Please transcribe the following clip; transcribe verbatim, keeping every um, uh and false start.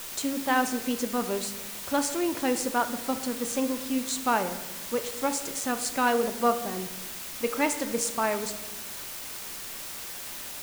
two thousand feet above us, clustering close about the foot of the single huge spire, which thrust itself skyward above them. The crest of this spire was